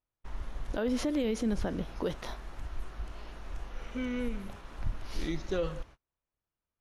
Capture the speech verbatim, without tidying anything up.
A veces sale y a veces no sale, cuesta. Listo.